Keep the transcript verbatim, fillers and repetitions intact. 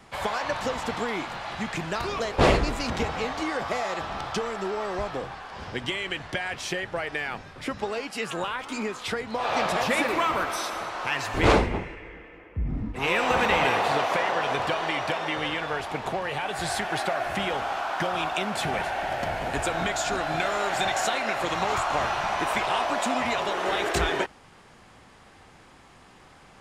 Find a place to breathe. You cannot let anything get into your head during the Royal Rumble. The game in bad shape right now. Triple H is lacking his trademark intensity. Jake Roberts has been eliminated. This is a favorite of the W W E Universe, but Corey, how does the superstar feel going into it? It's a mixture of nerves and excitement for the most part. It's the opportunity of a lifetime.